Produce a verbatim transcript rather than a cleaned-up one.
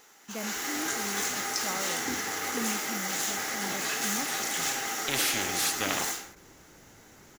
then please leave a story to be connected on this message. Issues that